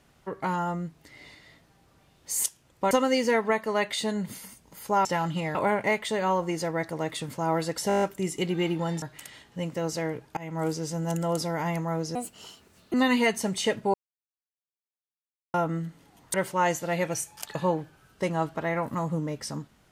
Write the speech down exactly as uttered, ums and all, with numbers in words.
um, but some of these are recollection flowers down here. Or actually all of these are recollection flowers except these itty bitty ones. I think those are I Am Roses, and then those are I Am Roses. And then I had some chipboard um, butterflies that I have a, a whole thing of, but I don't know who makes them.